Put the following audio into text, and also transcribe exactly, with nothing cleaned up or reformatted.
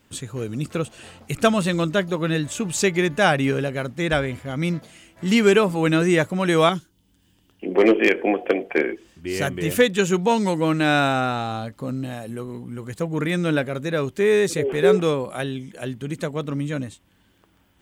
Consejo de Ministros. Estamos en contacto con el subsecretario de la cartera, Benjamín Liberov. Buenos días, ¿cómo le va? Buenos días, ¿cómo están ustedes? Bien, satisfecho, bien. Supongo, con, uh, con uh, lo, lo que está ocurriendo en la cartera de ustedes, esperando al, al turista cuatro millones.